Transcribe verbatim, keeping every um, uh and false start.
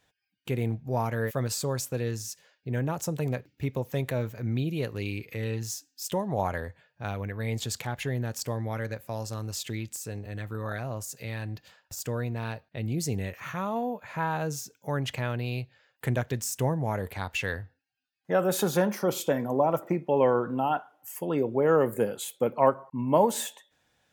getting water from a source that is, you know, not something that people think of immediately is stormwater. Uh, when it rains, just capturing that stormwater that falls on the streets and, and everywhere else and storing that and using it. How has Orange County conducted stormwater capture? Yeah, this is interesting. A lot of people are not fully aware of this, but our most